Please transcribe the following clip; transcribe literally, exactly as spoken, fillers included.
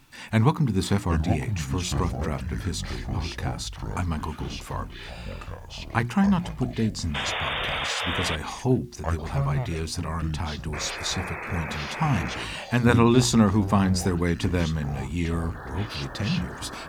And welcome to this F R D H, First Rough Draft of History podcast. I'm Michael Goldfarb. I try not to put dates in these podcasts because I hope that they will have ideas that aren't tied to a specific point in time, and that a listener who finds their way to them in a year, or hopefully ten years,